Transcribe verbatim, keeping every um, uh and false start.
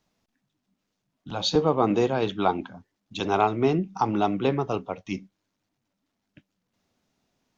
La seva bandera és blanca, generalment amb l'emblema del partit.